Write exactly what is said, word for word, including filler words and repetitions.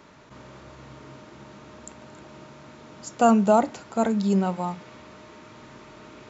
стандарт каргинова